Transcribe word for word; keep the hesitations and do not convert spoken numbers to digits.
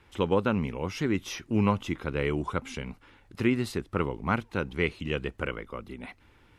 Slobodan Milošević u noći kada je uhapšen trideset prvog marta dve hiljade prve. godine.